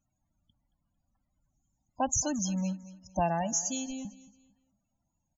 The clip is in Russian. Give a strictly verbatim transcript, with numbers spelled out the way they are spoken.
Подсудимый. Вторая серия.